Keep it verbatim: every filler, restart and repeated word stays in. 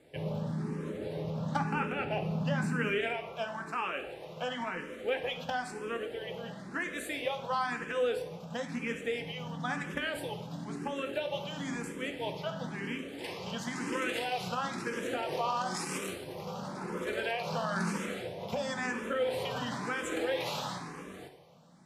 Gas really, and, and we're tied. Anyway, Landon Cassill, the number thirty-three. Great to see young Ryan Hillis making his debut. Landon Cassill was pulling double duty this week, well, triple duty, because he was running last night, finished top five in the NASCAR K and N Pro Series West race.